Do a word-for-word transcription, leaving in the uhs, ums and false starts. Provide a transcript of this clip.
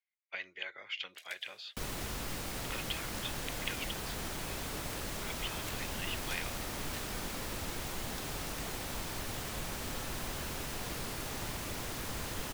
Weinberger stand weiters Kontakt der Widerstandsgruppe Kaplan Heinrich Meyer.